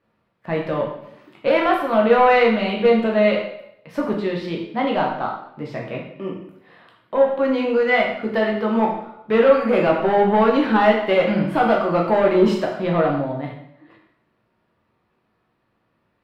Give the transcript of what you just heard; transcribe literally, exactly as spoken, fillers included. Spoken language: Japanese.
回答。A マスの両 A 面イベントで即中止。何があったでしたっけ？うん。オープニングでふたりともベロ毛がボーボーに生えて、うん、貞子が降臨した。いやほらもうね。